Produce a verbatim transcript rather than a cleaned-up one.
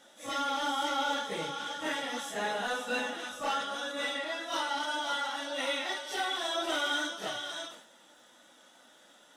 फाते हैं सब पाने वाले चमक